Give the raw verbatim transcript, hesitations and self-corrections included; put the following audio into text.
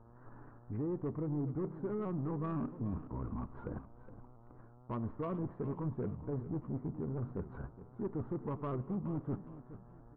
že je to pro něj docela nová informace. Pan Slámek se dokonce bezděčně chytil za srdce. Je to sotva pár týdnů, co